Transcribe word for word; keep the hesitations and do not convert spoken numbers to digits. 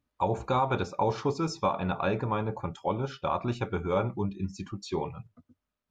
Aufgabe des Ausschusses war eine allgemeine Kontrolle staatlicher Behörden und Institutionen.